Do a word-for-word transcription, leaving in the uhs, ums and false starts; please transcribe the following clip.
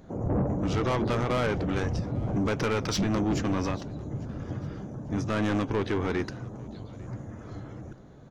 Жираф догорает, блядь. Беттеры отошли на бучу назад. И здание напротив горит.